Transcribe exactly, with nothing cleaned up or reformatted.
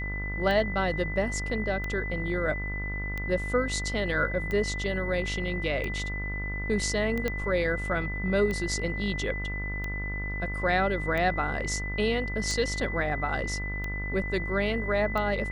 Led by the best conductor in Europe, the first tenor of this generation engaged, who sang the prayer from Moses in Egypt. A crowd of rabbis and assistant rabbis, with the grand rabbi of